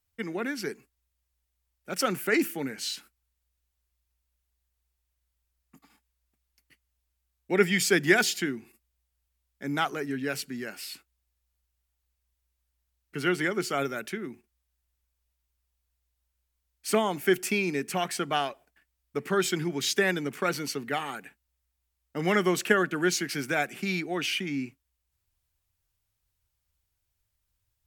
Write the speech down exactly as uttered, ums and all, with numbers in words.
And what is it? That's unfaithfulness. What have you said yes to and not let your yes be yes? Because there's the other side of that too. Psalm fifteen, it talks about the person who will stand in the presence of God. And one of those characteristics is that he or she